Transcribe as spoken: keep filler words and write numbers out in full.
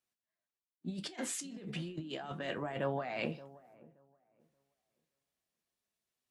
you can't see the beauty of it right away.